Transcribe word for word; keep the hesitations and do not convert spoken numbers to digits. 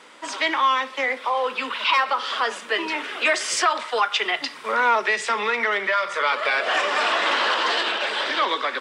Husband Arthur. Oh, you have a husband. Yeah. You're so fortunate. Well, there's some lingering doubts about that. You don't look like a